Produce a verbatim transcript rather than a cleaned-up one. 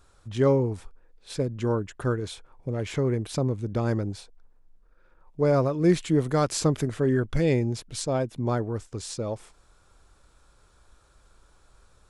"Jove," said George Curtis, when I showed him some of the diamonds. "Well, at least you have got something for your pains besides my worthless self."